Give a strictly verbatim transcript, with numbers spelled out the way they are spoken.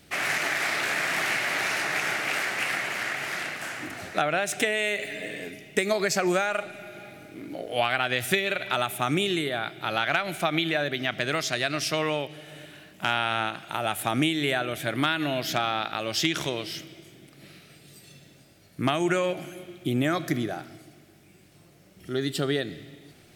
La verdad es que tengo que saludar o agradecer a la familia, a la gran familia de Peñapedrosa, ya no solo a, a la familia, a los hermanos, a, a los hijos, Mauro y Neócrida. Lo he dicho bien.